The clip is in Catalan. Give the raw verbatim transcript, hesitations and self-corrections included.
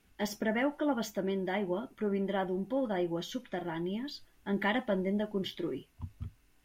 Es preveu que l'abastament d'aigua provindrà d'un pou d'aigües subterrànies encara pendent de construir.